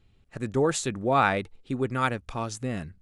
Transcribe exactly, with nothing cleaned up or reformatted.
Had the door stood wide, he would not have paused then.